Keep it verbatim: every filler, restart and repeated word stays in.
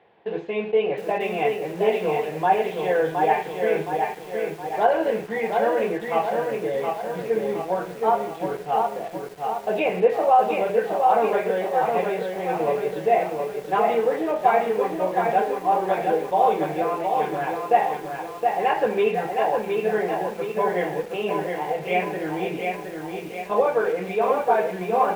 The same thing as setting an initial and minus shares reactive streams. Rather than predetermining your top terminating your top you're going to use work up to the top. Again, this allows the wizard to auto-regulate their heaviest streaming load of the day. Now, the original five-year win program doesn't auto-regulate volume beyond the AMRAP set. And that's a major fault, considering that the program is aimed at advanced intermediate. However, in Beyond five three one,